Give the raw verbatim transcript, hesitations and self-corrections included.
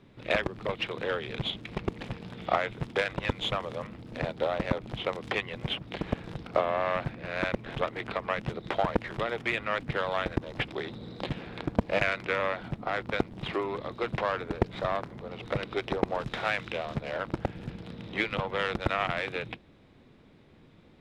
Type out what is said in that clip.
agricultural areas. I've been in some of them, and I have some opinions. Uh, and let me come right to the point. You're going to be in North Carolina next week. And uh, I've been through a good part of the South. I'm going to spend a good deal more time down there. You know better than I that